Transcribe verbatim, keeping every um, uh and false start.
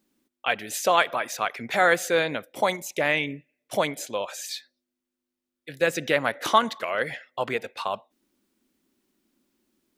I do a side-by-side comparison of points gained, points lost. If there's a game I can't go, I'll be at the pub.